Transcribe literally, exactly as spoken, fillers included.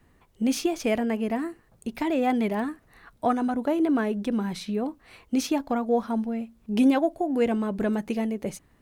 Nĩ ciaceranagĩra, ikarĩanĩra, ona maruga-inĩ maingĩ macio nĩ ciakoragwo hamwe nginya gũkũngũĩra mambura matiganĩte.